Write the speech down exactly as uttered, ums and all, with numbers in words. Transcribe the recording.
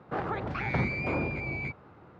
Quick!